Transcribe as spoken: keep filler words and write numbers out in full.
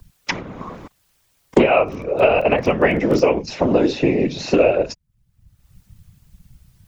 We have uh, an excellent range of results from those whose uh,